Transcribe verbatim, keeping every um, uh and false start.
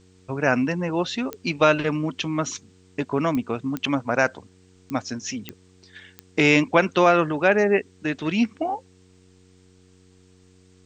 los grandes negocios y vale mucho más económico, es mucho más barato, más sencillo. En cuanto a los lugares de, de turismo,